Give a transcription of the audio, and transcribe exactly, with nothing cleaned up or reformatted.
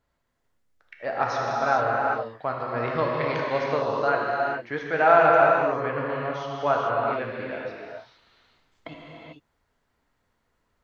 eh, asombrado cuando me dijo en el costo total. Yo esperaba gastar por lo menos unos cuatro mil empiras.